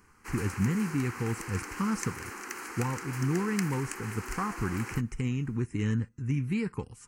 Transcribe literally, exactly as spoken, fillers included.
to as many vehicles as possible while ignoring most of the property contained within the vehicles.